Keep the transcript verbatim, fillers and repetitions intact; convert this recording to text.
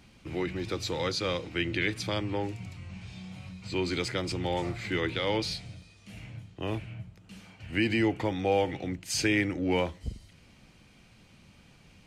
wo ich mich dazu äußere wegen Gerichtsverhandlungen. So sieht das Ganze morgen für euch aus. Ja. Video kommt morgen um zehn Uhr.